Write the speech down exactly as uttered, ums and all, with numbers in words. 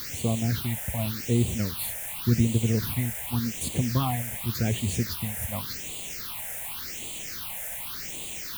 So I'm actually playing eighth notes with the individual feet. When it's combined, it's actually sixteenth notes.